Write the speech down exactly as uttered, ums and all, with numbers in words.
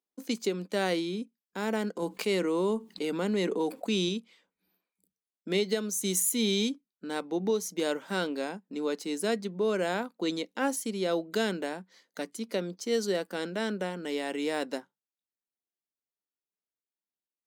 Timothy Chemtai, Aaron Okero, Emmanuel Okwi, Meja Msisi na Bobos Biaruhanga ni wachezaji bora kwenye asili ya Uganda katika michezo ya kandanda na ya riadha.